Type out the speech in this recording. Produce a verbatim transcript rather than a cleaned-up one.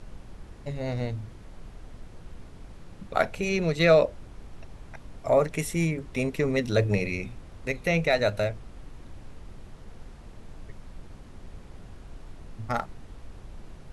हम्म हम्म। बाकी मुझे औ- और किसी टीम की उम्मीद लग नहीं रही। देखते हैं क्या जाता है। हाँ।